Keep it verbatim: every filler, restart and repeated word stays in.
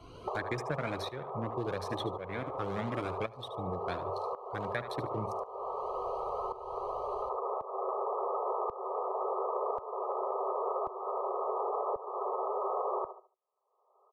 Aquesta relació no podrà ser superior al nombre de places convocades, en cap circumstància.